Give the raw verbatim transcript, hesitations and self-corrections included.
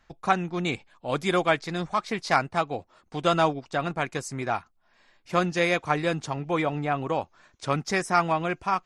북한군이 어디로 갈지는 확실치 않다고 부더나우 국장은 밝혔습니다. 현재의 관련 정보 역량으로 전체 상황을 파악